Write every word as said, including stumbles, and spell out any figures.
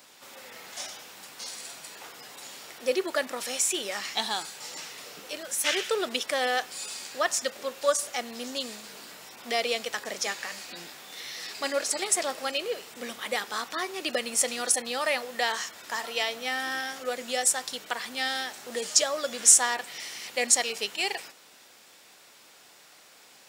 Jadi bukan profesi ya. Uh-huh. Saya tuh lebih ke what's the purpose and meaning dari yang kita kerjakan. Hmm. Menurut saya yang saya lakukan ini belum ada apa-apanya dibanding senior-senior yang udah karyanya luar biasa, kiprahnya udah jauh lebih besar. Dan saya pikir